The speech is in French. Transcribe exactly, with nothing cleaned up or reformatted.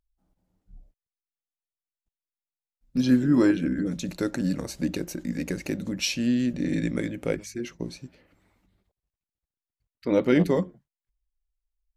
J'ai vu, ouais, j'ai vu un TikTok, il lançait des, cas- des casquettes Gucci, des, des maillots du Paris F C, je crois aussi. T'en as pas eu, toi?